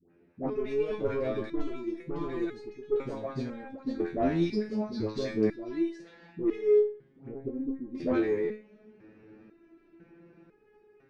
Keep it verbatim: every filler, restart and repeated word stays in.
país, los del país,